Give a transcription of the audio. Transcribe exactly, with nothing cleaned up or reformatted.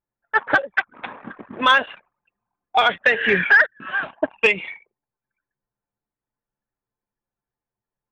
Mas, all right, thank you. Let's see.